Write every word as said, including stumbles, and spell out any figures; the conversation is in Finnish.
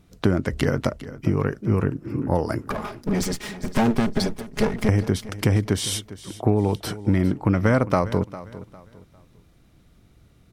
työntekijöitä juuri, juuri ollenkaan. Ja siis tämän tyyppiset ke- kehitys, kehityskulut, niin kun ne vertautuu